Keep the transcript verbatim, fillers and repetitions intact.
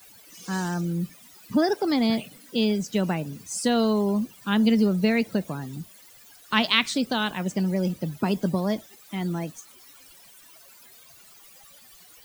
Um, Political Minute is Joe Biden. So I'm going to do a very quick one. I actually thought I was going to really have to bite the bullet and like